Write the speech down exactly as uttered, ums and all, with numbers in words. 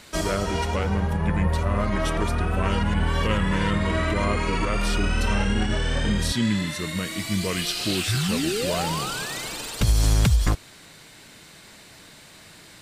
Ravaged by an unforgiving time, expressed divinely by a man of God that raps so timely, in the sinews of my aching body's course to travel blindly.